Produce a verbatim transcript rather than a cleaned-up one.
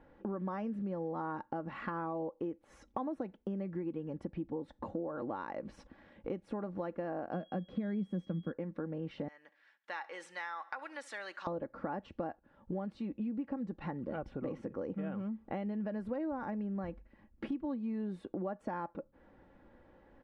reminds me a lot of how it's almost like integrating into people's core lives. It's sort of like a, a, a carry system for information that is now, I wouldn't necessarily call it a crutch, but once you, you become dependent, Absolutely. basically. Yeah. Mm-hmm. And in Venezuela, I mean, like, people use WhatsApp